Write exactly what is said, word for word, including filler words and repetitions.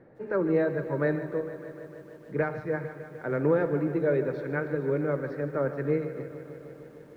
Esta unidad de fomento, gracias a la nueva política habitacional del gobierno de la presidenta Bachelet,